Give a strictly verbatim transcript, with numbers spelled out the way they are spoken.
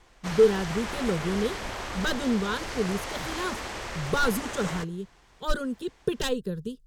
برادری کے لوگوں نے بدعنوان پولیس کے خلاف بازو چڑھا لیے اور ان کی پٹائی کر دی۔